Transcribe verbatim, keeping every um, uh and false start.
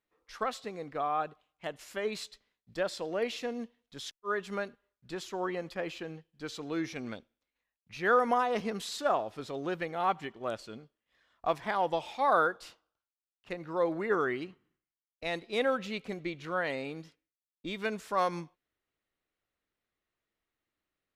trusting in God, had faced desolation, discouragement, disorientation, disillusionment. Jeremiah himself is a living object lesson of how the heart can grow weary and energy can be drained even from